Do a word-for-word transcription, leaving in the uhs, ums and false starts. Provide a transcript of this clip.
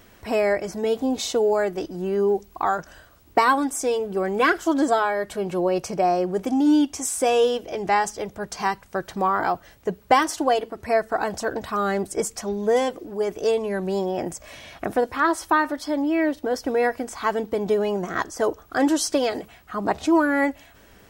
pair is making sure that you are balancing your natural desire to enjoy today with the need to save, invest, and protect for tomorrow. The best way to prepare for uncertain times is to live within your means. And for the past five or ten years, most Americans haven't been doing that. So understand how much you earn,